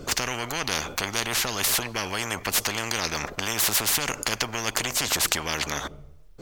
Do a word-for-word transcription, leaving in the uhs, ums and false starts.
второго года, когда решалась судьба войны под Сталинградом, для СССР это было критически важно.